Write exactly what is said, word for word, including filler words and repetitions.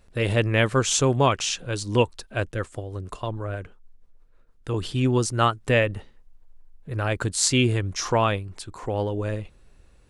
They had never so much as looked at their fallen comrade, though he was not dead, and I could see him trying to crawl away.